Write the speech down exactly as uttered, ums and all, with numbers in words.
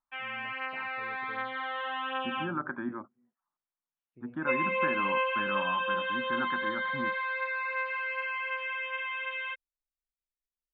una estafa, yo creo. Sí, sí, es lo que te digo. Yo Sí. quiero ir, pero, pero, pero sí, sí, es lo que te digo que